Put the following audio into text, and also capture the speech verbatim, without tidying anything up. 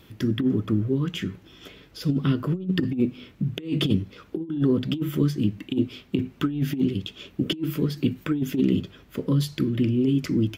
to do or to watch you. Some are going to be begging, oh Lord, give us a, a, a privilege, give us a privilege for us to relate with